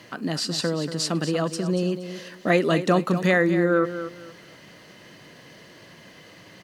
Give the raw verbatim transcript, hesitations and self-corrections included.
not necessarily to somebody else's need, right? Like, don't compare your